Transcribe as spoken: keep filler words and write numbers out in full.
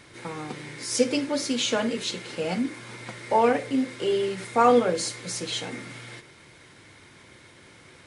um, sitting position if she can, or in a fowler's position.